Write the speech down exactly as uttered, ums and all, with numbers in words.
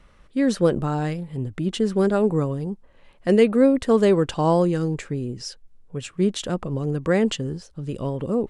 Years went by, and the beeches went on growing, and they grew till they were tall young trees, which reached up among the branches of the old oak.